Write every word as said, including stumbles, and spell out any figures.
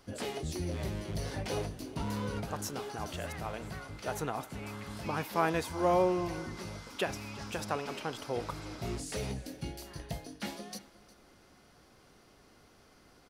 That's enough now, Jess, darling. That's enough. My finest role. Jess, Jess, darling, I'm trying to talk.